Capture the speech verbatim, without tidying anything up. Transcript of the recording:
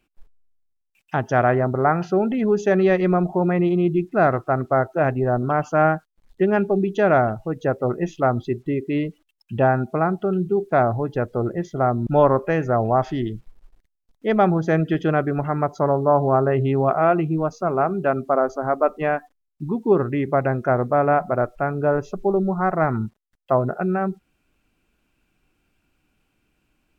Acara yang berlangsung di Husainiyah Imam Khomeini ini digelar tanpa kehadiran massa dengan pembicara Hujjatul Islam Siddiqi dan pelantun duka Hujjatul Islam Morteza Wafi. Imam Husain cucu Nabi Muhammad Shallallahu Alaihi Wasallam dan para sahabatnya gugur di padang Karbala pada tanggal sepuluh Muharram tahun enam